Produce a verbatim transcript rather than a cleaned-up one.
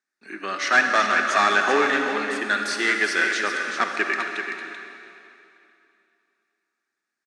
Über scheinbar neutrale Holding- und Finanziergesellschaften abgewickelt.